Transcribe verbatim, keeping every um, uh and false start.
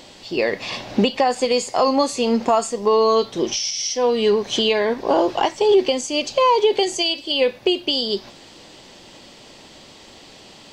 here, because it is almost impossible to show you here. Well, I think you can see it. Yeah, you can see it here. Pee-pee.